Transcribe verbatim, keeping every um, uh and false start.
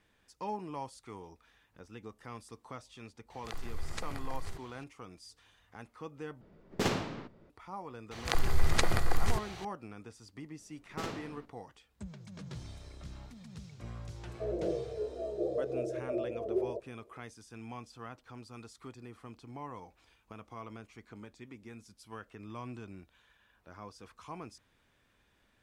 its own law school, as legal counsel questions the quality of some law school entrants. And could there be Powell in the middle? I'm Oren Gordon, and this is B B C Caribbean Report. Britain's handling of the volcano crisis in Montserrat comes under scrutiny from tomorrow, when a parliamentary committee begins its work in London. The House of Commons